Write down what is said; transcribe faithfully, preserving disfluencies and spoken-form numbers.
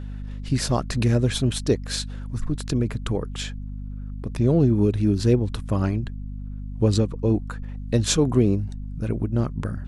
He sought to gather some sticks with which to make a torch, but the only wood he was able to find was of oak, and so green that it would not burn.